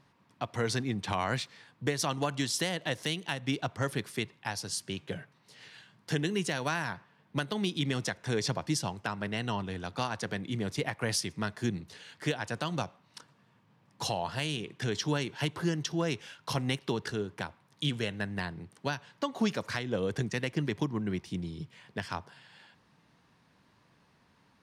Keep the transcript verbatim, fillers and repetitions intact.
a person in charge based on what you said I think I'd be a perfect fit as a speaker เธอนึกในใจว่ามันต้องมีอีเมลจากเธอฉบับที่สองตามไปแน่นอนเลยแล้วก็อาจจะเป็นอีเมลที่ aggressive มากขึ้นคืออาจจะต้องแบบขอให้เธอช่วยให้เพื่อนช่วย connect ตัวเธอกับอีเวนต์นั้นๆว่าต้องคุยกับใครเหรอถึงจะได้ขึ้นไปพูดบนเวทีนี้นะครับ